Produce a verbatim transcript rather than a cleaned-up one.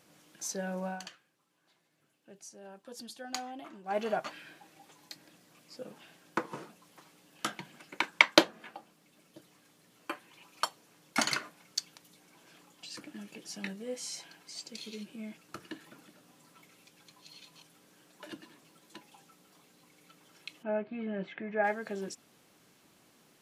So uh, let's uh, put some sterno in it and light it up. So. Just gonna get some of this, stick it in here. I like using a screwdriver because it's